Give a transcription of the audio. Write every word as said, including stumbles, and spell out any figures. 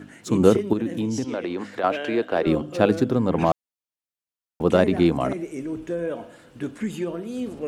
സുന്ദർ ഒരു ഇന്ത്യൻ നടിയും രാഷ്ട്രീയക്കാരിയും ചലച്ചിത്ര നിർമ്മാതാവും അവതാരികയുമാണ്.